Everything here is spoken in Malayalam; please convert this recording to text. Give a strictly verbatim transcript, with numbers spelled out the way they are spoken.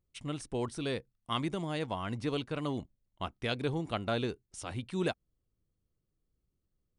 പ്രൊഫഷണൽ സ്പോട്സിലെ അമിതമായ വാണിജ്യവൽക്കരണവും അത്യാഗ്രഹവും കണ്ടാല് സഹിക്കൂല.